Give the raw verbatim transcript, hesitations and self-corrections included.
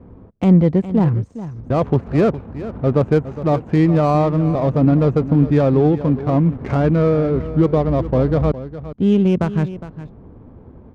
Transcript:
Ende des Lärms. Ja, frustriert. Also dass jetzt nach zehn Jahren Auseinandersetzung, Dialog und Kampf keine spürbaren Erfolge hat. Die Leberhasch.